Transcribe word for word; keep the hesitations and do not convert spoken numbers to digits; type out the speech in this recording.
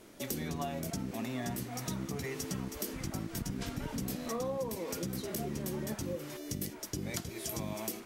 If you like onion, put it. Oh, it should be done that way. Make this one.